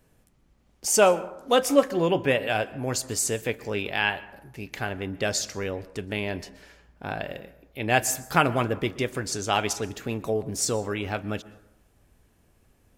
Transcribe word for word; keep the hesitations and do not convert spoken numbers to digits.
So let's look a little bit uh, more specifically at the kind of industrial demand. Uh, and that's kind of one of the big differences, obviously, between gold and silver. You have much